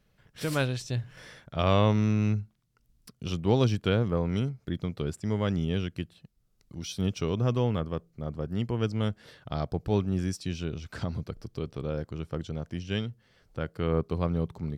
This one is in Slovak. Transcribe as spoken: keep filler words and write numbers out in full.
Čo máš ešte? Um, že dôležité veľmi pri tomto estimovaní je, že keď už si niečo odhadol na dva, na dva dní povedzme a po pol dní zistíš, že, že kámo, tak toto je teda akože fakt, že na týždeň, tak to hlavne odkomunikuj.